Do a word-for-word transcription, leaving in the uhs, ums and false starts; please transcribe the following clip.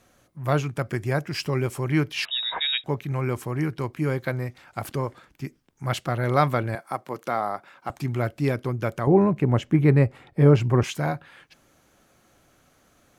βάζουν τα παιδιά τους στο λεωφορείο της κόκκινο λεωφορείο, το οποίο έκανε αυτό, μας παρελάμβανε από, τα, από την πλατεία των Ταταούλων και μας πήγαινε έως μπροστά